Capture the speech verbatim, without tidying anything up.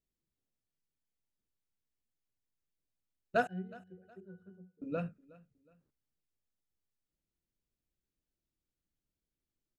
لا هي بتبقى كده الخطط كلها.